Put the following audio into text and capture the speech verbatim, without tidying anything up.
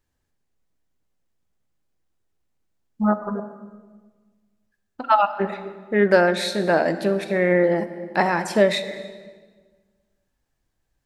是的，是的，就是，哎呀，确实。